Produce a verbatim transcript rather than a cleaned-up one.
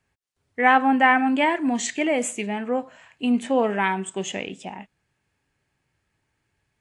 روان‌درمانگر مشکل استیون رو اینطور رمزگشایی کرد.